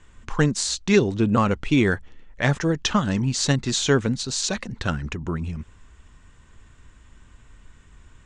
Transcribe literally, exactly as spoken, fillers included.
Prince still did not appear. After a time he sent his servants a second time to bring him.